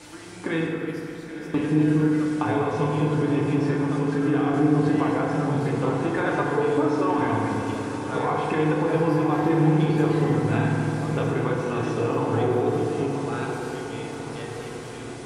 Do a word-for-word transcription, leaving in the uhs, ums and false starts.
Creio que a relação custo-benefício não fosse viável e não se pagasse muito. Então fica nessa preocupação realmente. Eu acho que ainda podemos debater muito esse assunto, né? Da privatização ou outros tipos.